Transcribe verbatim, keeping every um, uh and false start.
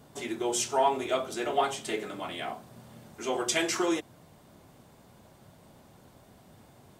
to go strongly up because they don't want you taking the money out. There's over ten trillion